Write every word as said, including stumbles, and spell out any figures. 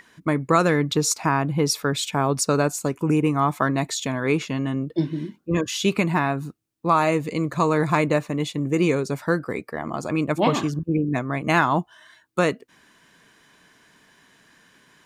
My brother just had his first child, so that's like leading off our next generation. And, mm-hmm. you know, she can have live in color, high definition videos of her great grandmas. I mean, of yeah. course she's meeting them right now, but